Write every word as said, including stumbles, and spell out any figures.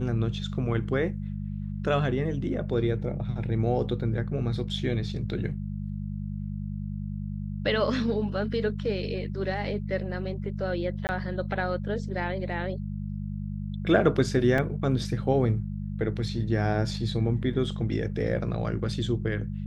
en las noches como él puede, trabajaría en el día, podría trabajar remoto, tendría como más opciones, siento yo. Pero un vampiro que eh, dura eternamente todavía trabajando para otros, grave, grave. Claro, pues sería cuando esté joven, pero pues si ya, si son vampiros con vida eterna o algo así súper